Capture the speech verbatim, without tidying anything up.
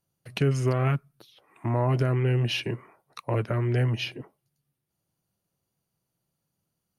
که زد ما آدم نمیشیم آدم نمیشیم.